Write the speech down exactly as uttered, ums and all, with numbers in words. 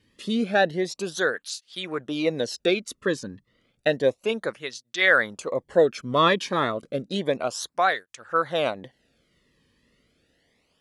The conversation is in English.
If he had his deserts, he would be in the state's prison. And to think of his daring to approach my child and even aspire to her hand.